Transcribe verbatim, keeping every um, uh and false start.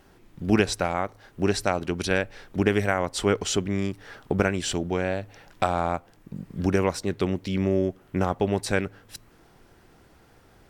bude stát, bude stát dobře, bude vyhrávat svoje osobní obranné souboje a bude vlastně tomu týmu nápomocen v